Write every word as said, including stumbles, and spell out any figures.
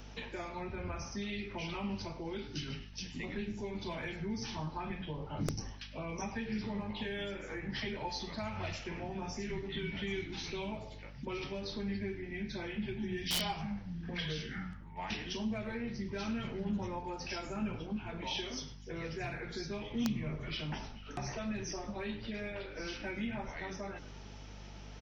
در مورد مسیح کاملا متفاوت بوده. من فکر میکنم تا امروز هم همینطور هست. من فکر میکنم که این خیلی آسان‌تر هست که ما مسیح رو بتونیم توی روستا ملاقات کنیم ببینیم تا اینکه توی شهر اون ببینیم، چون برای دیدن اون، ملاقات کردن اون همیشه در ابتدا اون میاد پیش ما. اصلا انسان هایی که طبیعی هست مثلا